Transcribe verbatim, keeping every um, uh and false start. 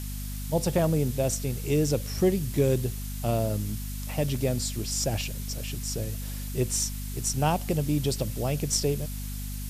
multifamily investing is a pretty good um, hedge against recessions, I should say. It's, it's not going to be just a blanket statement.